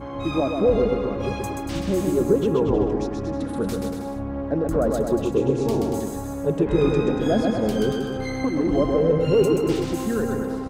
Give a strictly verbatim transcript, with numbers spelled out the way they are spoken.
He brought forward the budget to pay the original holders differently, and the price at which they were sold, and to pay to the present owners only what they had paid for the securities.